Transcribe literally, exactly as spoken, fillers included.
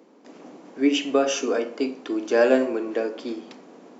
Which Bus should I Take to Jalan Mendaki